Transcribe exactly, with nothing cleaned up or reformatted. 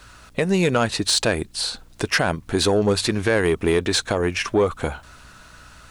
In the United States, the tramp is almost invariably a discouraged worker.